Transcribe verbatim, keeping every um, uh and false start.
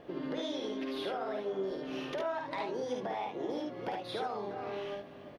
были пчелы, то они бы ни почем